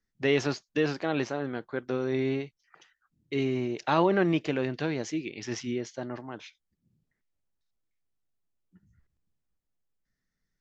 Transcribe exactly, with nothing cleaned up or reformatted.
De esos, de esos canales también me acuerdo de... eh, ah, bueno, Nickelodeon todavía sigue, ese sí está normal.